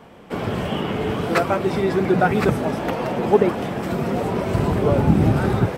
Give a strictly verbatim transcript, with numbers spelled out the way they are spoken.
De la part des Gilets jaunes de Paris, de France. Gros bec. Voilà.